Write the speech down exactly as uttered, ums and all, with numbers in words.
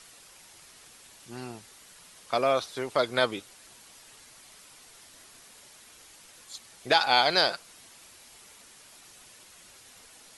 مم. خلاص شوف اجنبي. لا انا